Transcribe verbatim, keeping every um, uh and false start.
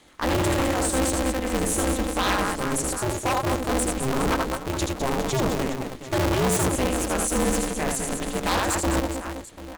Além de organizações sobre prevenção de várias doenças com foco no câncer de mama e de colo de útero. Também são feitas vacinas eficazes e eficazes